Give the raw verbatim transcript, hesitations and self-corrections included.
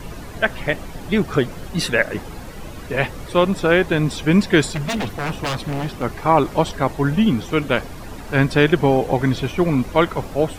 Der kan blive krig i Sverige. Ja, sådan sagde den svenske civilforsvarsminister Carl Oskar Bolin søndag, da han talte på organisationen Folk og Forsvar